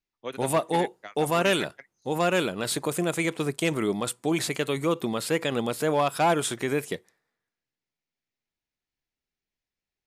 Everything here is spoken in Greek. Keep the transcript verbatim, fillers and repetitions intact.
Ο, Βα, ο, ο Βαρέλα. Ο Βαρέλα, να σηκωθεί να φύγει από το Δεκέμβριο. Μας πούλησε και το γιο του, μας έκανε, μας έβω αχάριστος και τέτοια.